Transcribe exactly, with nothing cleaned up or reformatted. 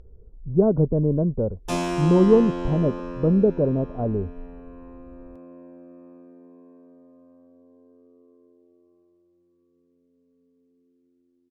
या घटनेनंतर नोयोन स्थानक बंद करण्यात आले.